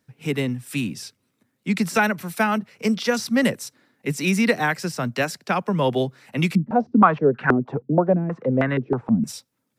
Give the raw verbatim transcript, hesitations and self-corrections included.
hidden fees. You can sign up for Found in just minutes. It's easy to access on desktop or mobile, and you can customize your account to organize and manage your funds.